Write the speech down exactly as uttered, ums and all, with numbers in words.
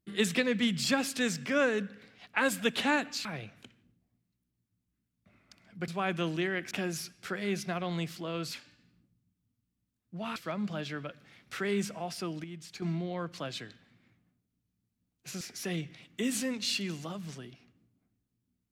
is going to be just as good as the catch. Why? But why the lyrics? Because praise not only flows from pleasure, but praise also leads to more pleasure. This is say, isn't she lovely?